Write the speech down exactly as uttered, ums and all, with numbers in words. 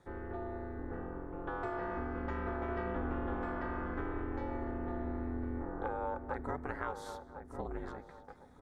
Uh, I grew up in a house full of music.